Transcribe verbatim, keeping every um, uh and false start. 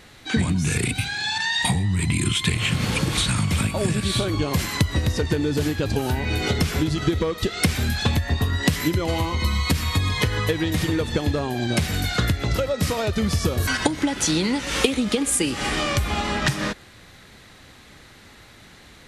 Please. One day, all radio stations will sound like oh, this. Oh, c'est du funk, hein. C'est le thème des années quatre-vingts. Musique d'époque. Numéro un. Everything Love Countdown. Très bonne soirée à tous. Au platine, Eric N C.